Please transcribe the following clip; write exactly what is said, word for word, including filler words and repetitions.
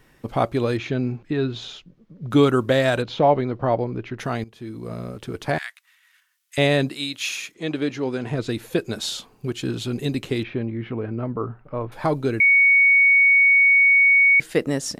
the population is good or bad at solving the problem that you're trying to uh, to attack. And each individual then has a fitness, which is an indication, usually a number, of how good it is. Fitness